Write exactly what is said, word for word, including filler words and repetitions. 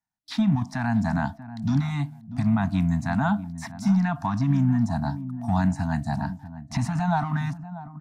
키 못 자란 자나, 눈에 백막이 있는 자나, 습진이나 버짐이 있는 자나, 고환 상한 자나, 제사장 아론의